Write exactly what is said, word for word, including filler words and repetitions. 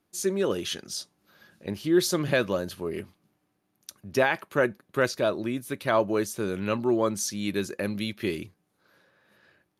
simulations. And here's some headlines for you. Dak Prescott leads the Cowboys to the number one seed as M V P.